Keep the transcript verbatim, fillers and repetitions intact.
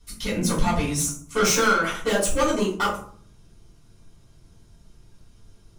kittens or puppies. For sure. That's one of the up